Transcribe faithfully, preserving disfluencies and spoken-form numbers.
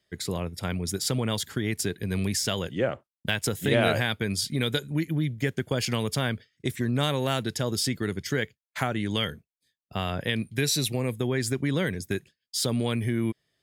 a lot of the time was that someone else creates it and then we sell it. Yeah. That's a thing yeah. that happens. You know, that we, we get the question all the time. If you're not allowed to tell the secret of a trick, how do you learn? Uh, and this is one of the ways that we learn, is that someone who